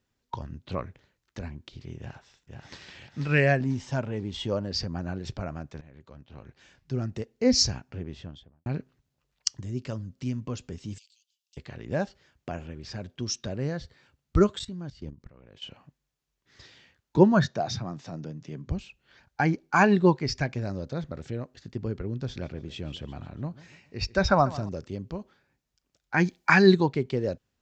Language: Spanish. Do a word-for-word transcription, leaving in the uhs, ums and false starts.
control, tranquilidad. ¿Ya? Realiza revisiones semanales para mantener el control. Durante esa revisión semanal, dedica un tiempo específico de calidad para revisar tus tareas próximas y en progreso. ¿Cómo estás avanzando en tiempos? ¿Hay algo que está quedando atrás? Me refiero a este tipo de preguntas en la revisión semanal, ¿no? ¿Estás avanzando a tiempo? ¿Hay algo que quede atrás?